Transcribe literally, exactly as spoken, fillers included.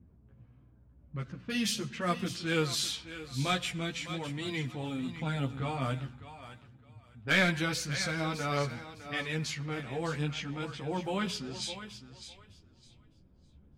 But the Feast of Trumpets is much, much more meaningful in the plan of God than just the sound of an instrument or instruments or voices.